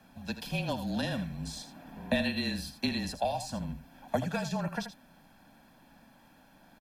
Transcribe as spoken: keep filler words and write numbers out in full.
The King of Limbs, and it is it is awesome. Are you guys doing a Christmas?